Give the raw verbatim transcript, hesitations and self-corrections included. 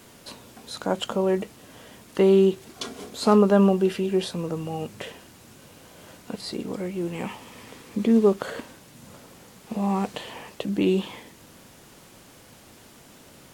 Scotch colored. They, some of them will be figures, some of them won't. Let's see, what are you now? You do look a lot to be